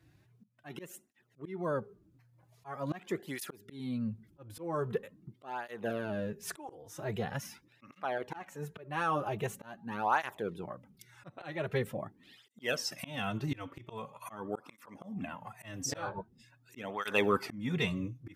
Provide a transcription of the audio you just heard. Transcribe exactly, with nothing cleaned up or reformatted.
I guess we were, our electric use was being absorbed by the schools, I guess, mm-hmm. by our taxes. But now, I guess that now I have to absorb. I got to pay for. Yes, and you know, people are working from home now, and so yeah. you know, where they were commuting